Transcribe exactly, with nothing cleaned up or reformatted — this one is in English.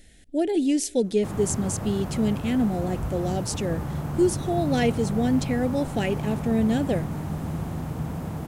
What a useful gift this must be to an animal like the lobster, whose whole life is one terrible fight after another.